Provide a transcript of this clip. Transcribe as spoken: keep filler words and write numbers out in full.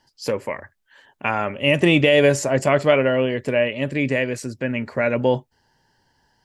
so far. Um, Anthony Davis, I talked about it earlier today. Anthony Davis has been incredible.